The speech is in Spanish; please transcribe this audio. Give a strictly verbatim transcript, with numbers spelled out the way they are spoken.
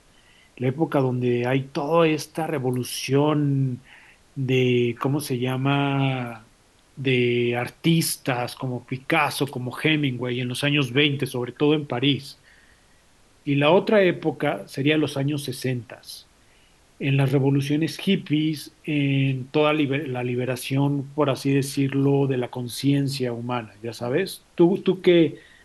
la época donde hay toda esta revolución de, ¿cómo se llama? De artistas como Picasso, como Hemingway, en los años veinte, sobre todo en París. Y la otra época sería los años sesenta, en las revoluciones hippies, en toda liber- la liberación, por así decirlo, de la conciencia humana, ya sabes. ¿Tú, tú qué,